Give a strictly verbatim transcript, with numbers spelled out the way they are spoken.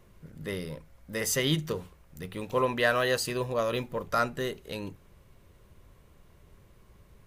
de, de ese hito, de que un colombiano haya sido un jugador importante en